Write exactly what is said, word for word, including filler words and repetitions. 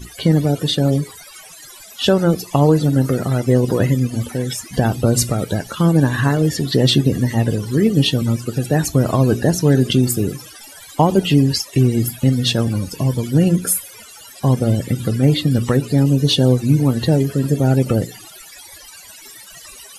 Ken about the show. Show notes, always remember, are available at hidden in my purse dot buzzsprout dot com, and I highly suggest you get in the habit of reading the show notes, because that's where all the, that's where the juice is. All the juice is in the show notes. All the links, all the information, the breakdown of the show, if you want to tell your friends about it. But